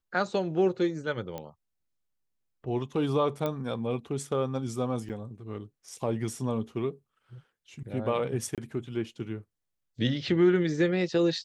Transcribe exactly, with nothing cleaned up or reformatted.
En son Boruto'yu izlemedim ama. Boruto'yu zaten ya Naruto'yu sevenler izlemez genelde böyle. Saygısından ötürü. Çünkü bayağı Yani eseri kötüleştiriyor. bir iki bölüm izlemeye çalıştım.